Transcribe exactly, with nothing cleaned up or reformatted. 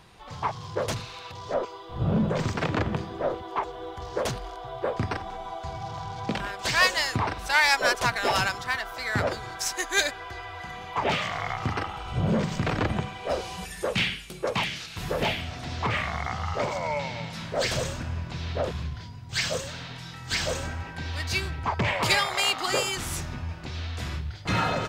trying to... Sorry I'm not talking a lot. I'm trying to figure out moves. Would you kill me, please?